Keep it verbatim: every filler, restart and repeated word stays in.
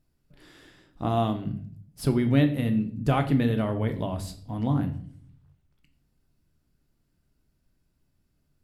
Um, so we went and documented our weight loss online.